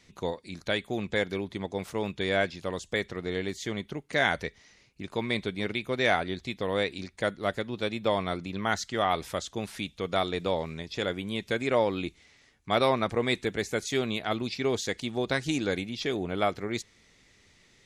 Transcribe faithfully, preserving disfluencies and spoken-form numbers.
Il tycoon perde l'ultimo confronto e agita lo spettro delle elezioni truccate. Il commento di Enrico De Aglio, il titolo è il, La caduta di Donald, il maschio alfa sconfitto dalle donne. C'è la vignetta di Rolli, Madonna promette prestazioni a luci rosse a chi vota Hillary, dice uno, e l'altro risponde